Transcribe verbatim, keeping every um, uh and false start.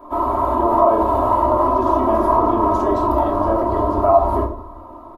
You'll probably just a few minutes before the demonstration ends. I think it was about fifty